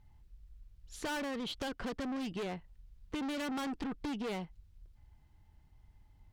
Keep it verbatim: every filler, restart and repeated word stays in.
साढ़ा रिश्ता खतम होई गेआ ऐ ते मेरा मन त्रुट्टी गेआ ऐ।